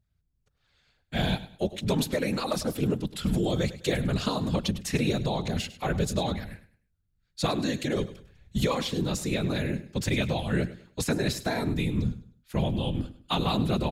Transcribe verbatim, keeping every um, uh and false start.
Och de spelar in alla sina filmer på två veckor, men han har typ tre dagars arbetsdagar. Så han dyker upp, gör sina scener på tre dagar och sen är det stand-in från honom alla andra dagar.